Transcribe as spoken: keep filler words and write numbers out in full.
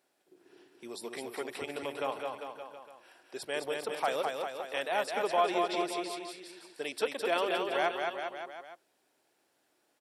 He was looking for the kingdom of God. This man went to Pilate and asked for the body of Jesus. Then he took it down and wrapped